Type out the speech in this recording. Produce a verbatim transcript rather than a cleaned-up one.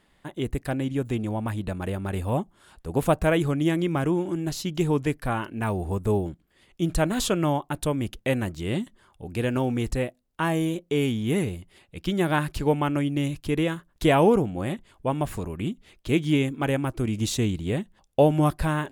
ĩtĩkanĩirio thĩinĩ wa mahinda marĩa marĩ ho, tũgũbatara ihonia ng'imaru na cingĩhũthĩka na ũhũthũ. International Atomic Energy ũngĩre no umĩte I A E A ikinyaga kĩgomano-inĩ kĩrĩa kĩa ũrũmwe wa mabũrũri kĩgiĩ marĩa matũrigicĩirie o mwaka